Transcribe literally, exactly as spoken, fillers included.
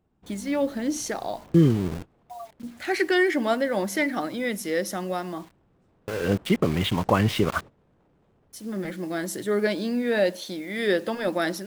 体积又很小。嗯，它是跟什么那种现场的音乐节相关吗？呃，基本没什么关系吧。基本没什么关系，就是跟音乐、体育都没有关系。